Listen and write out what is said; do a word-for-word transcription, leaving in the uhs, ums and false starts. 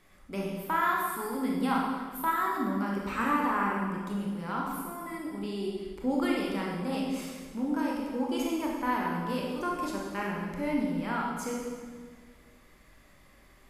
네, 파푸는요. 파는 뭔가 이렇게 바라다라는 느낌이고요. 푸는 우리 복을 얘기하는데 뭔가 이렇게 복이 생겼다라는 게 후덕해졌다라는 표현이에요. 즉